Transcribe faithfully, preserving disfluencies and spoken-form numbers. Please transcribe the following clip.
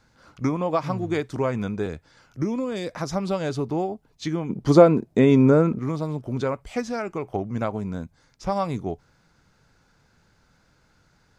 르노가 음. 한국에 들어와 있는데 르노의 삼성에서도 지금 부산에 있는 르노 삼성 공장을 폐쇄할 걸 고민하고 있는 상황이고